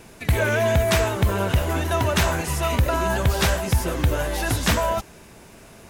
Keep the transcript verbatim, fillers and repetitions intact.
Girl, you know I love you so much. You know I love you so much.